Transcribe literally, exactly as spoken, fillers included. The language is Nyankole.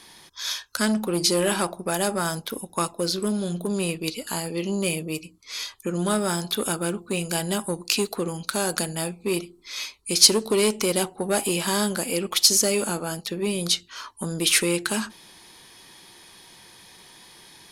kandi kurugirira aha kubara abantu okwakozirwe omu nkumi ibiri abiri n'ebiri rurimu abantu abarikwingana obukiikuru nkaaga na bibiri ekirikureetera kuba ihanga erikukizayo abantu baingi omu bicweka